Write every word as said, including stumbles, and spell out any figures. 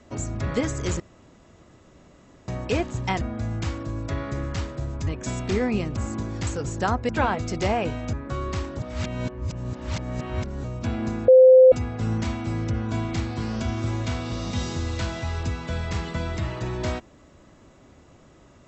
This is it's an experience, so stop and drive today.